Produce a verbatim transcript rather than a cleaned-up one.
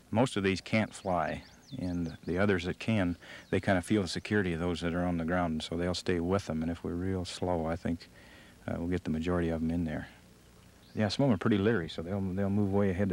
Most of these can't fly, and the others that can, they kind of feel the security of those that are on the ground, so they'll stay with them. And if we're real slow, I think uh, we'll get the majority of them in there. Yeah, some of them are pretty leery, so they'll, they'll move way ahead